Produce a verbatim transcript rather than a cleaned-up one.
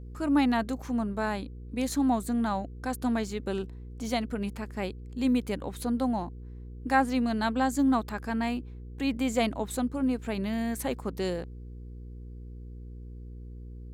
फोरमायना दुखु मोनबाय, बे समाव जोंनाव कास्टमाइजेबोल डिजाइनफोरनि थाखाय लिमिटेड अपशन दङ। गाज्रि मोनाब्ला जोंनाव थाखानाय प्रि डिजाइन्ड अपशनफोरनिफ्रायनो सायख'दो।